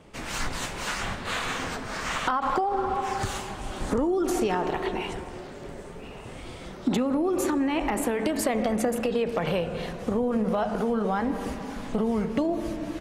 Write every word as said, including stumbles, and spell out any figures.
आपको रूल्स याद रखने हैं। जो रूल्स हमने असर्टिव सेंटेंसेस के लिए पढ़े, rule rule one, rule to,